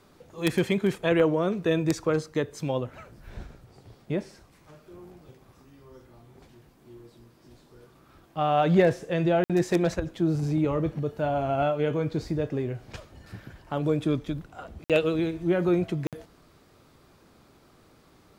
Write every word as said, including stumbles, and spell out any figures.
if you think with area one, then the squares get smaller. Yes? Aren't there only like three origami's with A was three squared? Uh, yes, and they are in the same S L two Z orbit, but uh, we are going to see that later. I'm going to, to uh, yeah, we are going to get